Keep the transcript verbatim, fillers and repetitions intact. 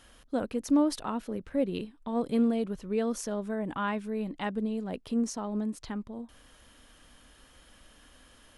Look, it's most awfully pretty, all inlaid with real silver and ivory and ebony like King Solomon's temple.